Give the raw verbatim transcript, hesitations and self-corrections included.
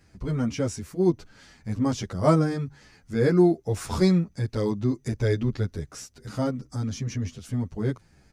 מספרים לאנשי הספרות את מה שקרה להם, ואלו הופכים את, העדו, את העדות לטקסט. אחד האנשים שמשתתפים בפרויקט